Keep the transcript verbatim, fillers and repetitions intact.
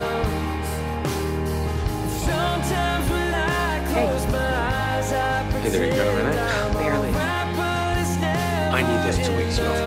Hey, there you go, Renee. Barely. I need this two weeks off.